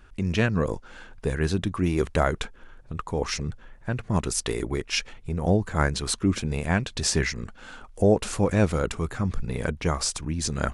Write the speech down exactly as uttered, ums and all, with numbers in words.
In general, there is a degree of doubt and caution and modesty which, in all kinds of scrutiny and decision, ought for ever to accompany a just reasoner.